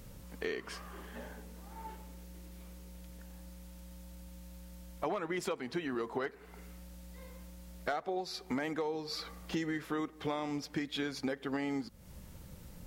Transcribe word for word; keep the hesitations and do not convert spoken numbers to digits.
eggs. I want to read something to you real quick. Apples, mangoes, kiwi fruit, plums, peaches, nectarines,